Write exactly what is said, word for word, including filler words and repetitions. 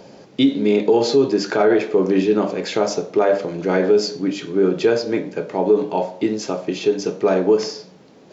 It may also discourage provision of extra supply from drivers, which will just make the problem of insufficient supply worse.